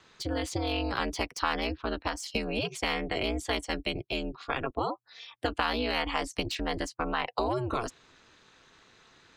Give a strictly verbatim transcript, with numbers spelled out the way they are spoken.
to listening on Tectonic for the past few weeks, and the insights have been incredible. The value add has been tremendous for my own growth.